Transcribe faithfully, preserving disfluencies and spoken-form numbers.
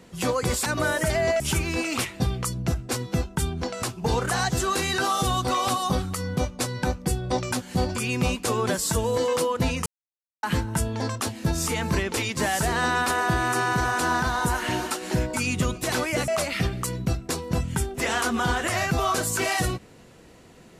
Yo hoy os amaré aquí, borracho y loco, y mi corazón y siempre brillará. Y yo te voy a te amaré por siempre.